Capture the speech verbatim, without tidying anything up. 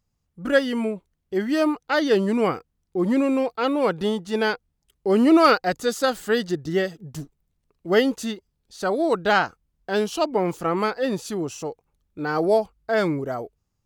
Bere yi mu, ewiem ayɛ nwunu a onwunu no ano ɔden gyina onwunu a ɛte sɛ fridge deɛ du. Wei nti, sɛ woda a, ɛnsɔ bɔmframa nsi wo so, na awɔ anwura wo.